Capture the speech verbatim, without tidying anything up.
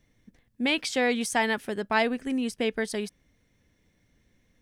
Make sure you sign up for the bi-weekly newspaper so you